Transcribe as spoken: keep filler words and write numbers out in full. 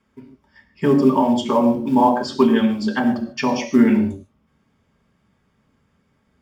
Hilton Armstrong, Marcus Williams, and Josh Boone.